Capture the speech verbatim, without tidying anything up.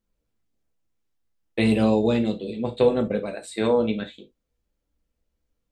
Pero bueno, tuvimos toda una preparación, imagínate.